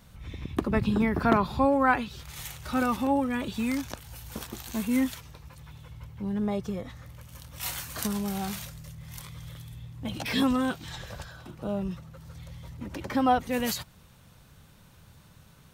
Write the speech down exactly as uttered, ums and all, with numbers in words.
Go back in here, cut a hole right, cut a hole right here, right here. I'm gonna make it come up, make it come up, um, make it come up through this.